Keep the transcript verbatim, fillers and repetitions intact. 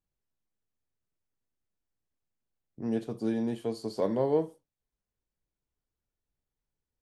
Mir tatsächlich nicht, was ist das andere?